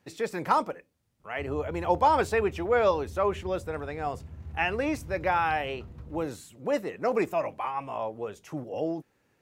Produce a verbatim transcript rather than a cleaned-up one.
It's just incompetent, right? Who, I mean, Obama, say what you will, is socialist and everything else. At least the guy was with it. Nobody thought Obama was too old.